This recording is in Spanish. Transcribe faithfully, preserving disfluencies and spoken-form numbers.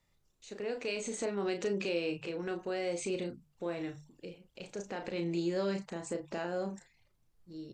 Yo creo que ese es el momento en que, que uno puede decir, bueno, eh, esto está aprendido, está aceptado